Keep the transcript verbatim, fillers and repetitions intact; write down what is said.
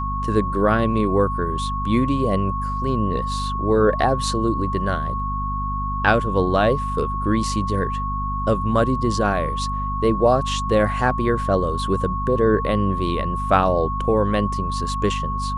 To the grimy workers, beauty and cleanness were absolutely denied. Out of a life of greasy dirt, of muddy desires, they watched their happier fellows with a bitter envy and foul, tormenting suspicions.